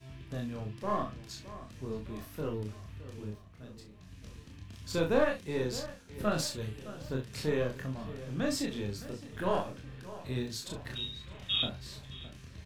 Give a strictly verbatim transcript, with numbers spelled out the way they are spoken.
then your barns will be filled with plenty. So there is, firstly, the clear command. The message is that God is to come first.